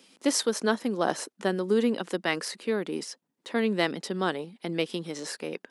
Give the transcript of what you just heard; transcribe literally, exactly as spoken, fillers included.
This was nothing less than the looting of the bank's securities, turning them into money, and making his escape.